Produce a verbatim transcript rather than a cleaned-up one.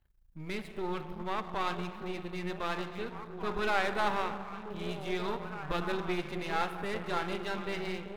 में स्टोर थमां पानी खरीदने दे बारे च घबराए दा हा की जे ओह् बदल बेचने आस्तै जाने जंदे हे।